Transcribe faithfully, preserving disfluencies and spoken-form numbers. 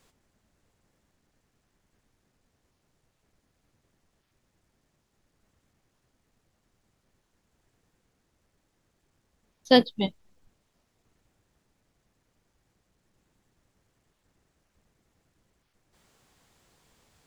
सच में।